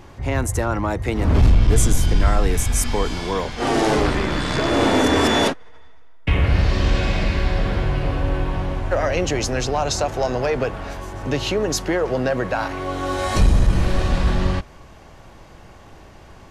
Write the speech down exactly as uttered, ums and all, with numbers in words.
Hands down, in my opinion, this is the gnarliest sport in the world. There are injuries and there's a lot of stuff along the way, but the human spirit will never die.